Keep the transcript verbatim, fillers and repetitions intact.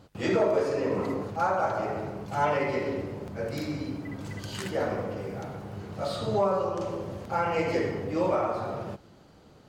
유가 벌스님은 아다게 아내게 디 시장을 개가 수화도 아내게 요바서